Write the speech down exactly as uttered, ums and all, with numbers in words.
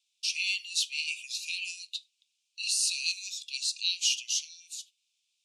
Schönes Wegesfeld hat, es sei auch das Eisterschaft.